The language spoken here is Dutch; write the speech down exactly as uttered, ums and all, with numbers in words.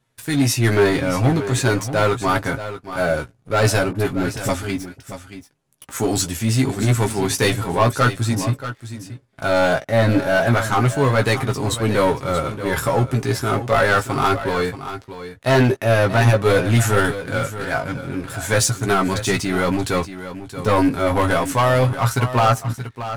Phillies hiermee uh, honderd procent duidelijk maken. Uh, wij zijn op dit moment de favoriet voor onze divisie. Of in ieder geval voor een stevige wildcard positie. Uh, en, uh, en wij gaan ervoor. Wij denken dat ons window uh, weer geopend is na een paar jaar van aanklooien. En uh, wij hebben liever uh, ja, een, een gevestigde naam als J T Realmuto dan uh, Jorge Alfaro achter de plaat.